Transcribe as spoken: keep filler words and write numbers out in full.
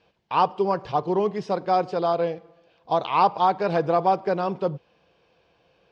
आप तो वहां ठाकुरों की सरकार चला रहे हैं और आप आकर हैदराबाद का नाम तब